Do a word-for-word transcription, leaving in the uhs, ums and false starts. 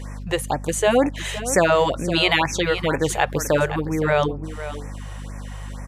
this episode. So me and Ashley recorded this episode when we were